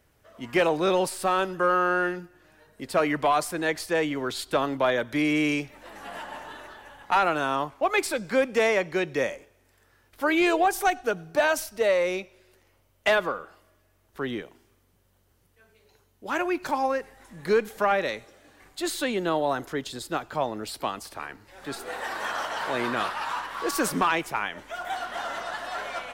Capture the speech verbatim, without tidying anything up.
You get a little sunburn. You tell your boss the next day you were stung by a bee. I don't know. What makes a good day a good day? For you, what's like the best day ever for you? Why do we call it Good Friday? Just so you know, while I'm preaching, it's not call and response time. Just let you know. This is my time.